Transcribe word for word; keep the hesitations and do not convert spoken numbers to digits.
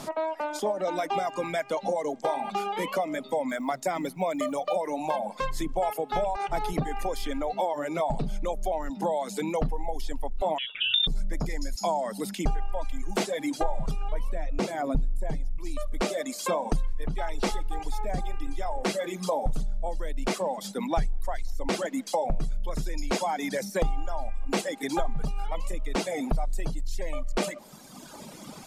Sorta like Malcolm at the Autobahn. They coming for me, my time is money, no auto mall. See, bar for bar, I keep it pushing, no R and R. No foreign bras and no promotion for foreign. The game is ours, let's keep it funky, who said he was? Like Staten Island, Italians bleed spaghetti sauce. If y'all ain't shaking with Stallion, then y'all already lost. Already crossed them like Christ, I'm ready for them. Plus anybody that say no, I'm taking numbers. I'm taking names, I'll take your chain to take...